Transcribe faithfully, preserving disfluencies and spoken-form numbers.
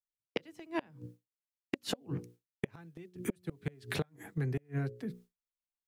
Ja, det tænker jeg. Et sol. Det har en lidt østeuropæisk klang, men det er... Det